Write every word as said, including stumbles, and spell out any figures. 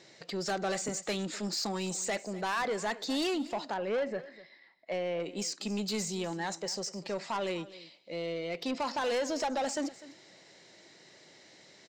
que os adolescentes têm funções secundárias. Aqui em Fortaleza, é, isso que me diziam, né, as pessoas com que eu falei, é, aqui em Fortaleza os adolescentes